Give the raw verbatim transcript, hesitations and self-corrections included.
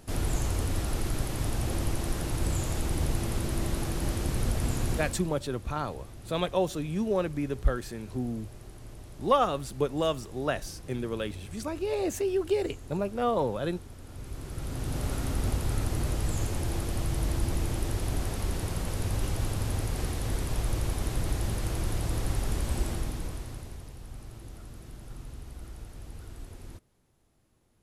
Got too much of the power. So I'm like, oh, so you want to be the person who loves, but loves less in the relationship. He's like, yeah, see, you get it. I'm like, no, I didn't.